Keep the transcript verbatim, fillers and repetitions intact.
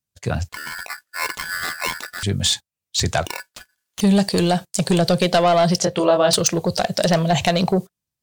kysymys sitä. Kyllä, kyllä. Ja kyllä toki tavallaan sit se tulevaisuuslukutaito ja semmoinen ehkä niin kuin